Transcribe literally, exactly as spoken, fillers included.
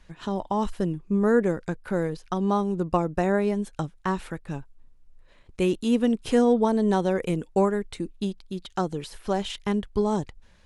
how often murder occurs among the barbarians of Africa. They even kill one another in order to eat each other's flesh and blood.